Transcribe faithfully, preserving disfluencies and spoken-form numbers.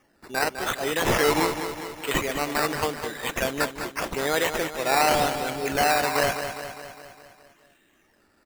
Nada, pues hay una serie que se llama Mindhunter, está en Netflix, tiene varias temporadas, no es muy larga.